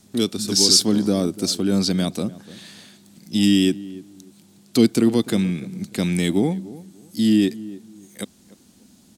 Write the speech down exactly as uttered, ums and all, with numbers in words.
да те, да се свали, да, да те свали на земята. И той тръгва към, към него и